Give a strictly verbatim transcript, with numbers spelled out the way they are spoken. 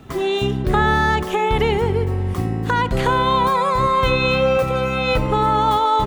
開ける赤いリボ